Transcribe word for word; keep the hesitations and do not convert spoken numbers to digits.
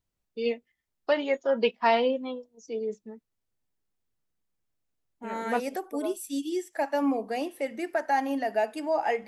ये पर ये तो दिखाया ही नहीं सीरीज में। हाँ, बस ये तो पूरा। पूरी सीरीज खत्म हो गई फिर भी पता नहीं लगा कि वो